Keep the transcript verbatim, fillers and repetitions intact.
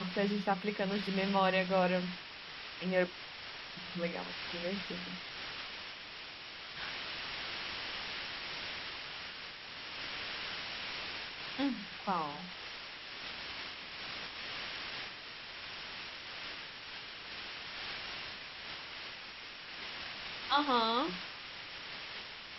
A gente tá aplicando de memória agora em Ur... Legal, divertido. Hum, qual? Aham.